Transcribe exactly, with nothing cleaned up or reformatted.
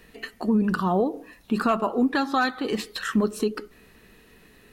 grün-grau, die Körperunterseite ist schmutzig